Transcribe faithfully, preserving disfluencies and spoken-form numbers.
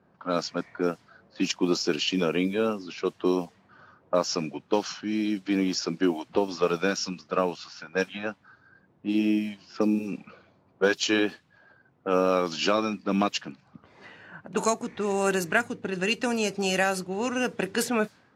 в крайна сметка всичко да се реши на ринга, защото аз съм готов и винаги съм бил готов, зареден съм здраво с енергия и съм вече а, жаден да мачкам. Доколкото разбрах от предварителният ни разговор, прекъсваме